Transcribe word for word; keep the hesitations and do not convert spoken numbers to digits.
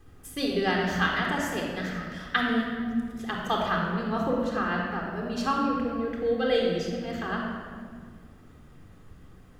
สี่เดือนค่ะน่าจะเสร็จนะคะอันนี้สอบถามนิดนึงว่าคุณลูกค้าแบบว่ามีช่อง YouTube YouTube อะไรอย่างนี้ใช่ไหมคะ